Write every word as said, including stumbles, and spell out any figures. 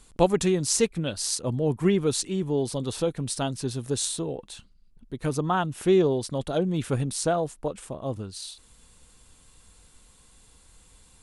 Poverty and sickness are more grievous evils under circumstances of this sort, because a man feels not only for himself but for others.